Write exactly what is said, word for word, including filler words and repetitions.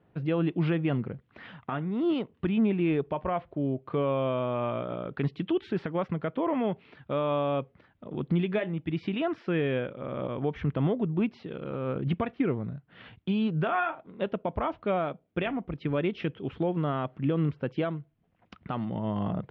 сделали уже венгры. Они приняли поправку к Конституции, согласно которому э, вот, нелегальные переселенцы, э, в общем-то, могут быть э, депортированы. И да, эта поправка прямо противоречит условно определенным статьям там,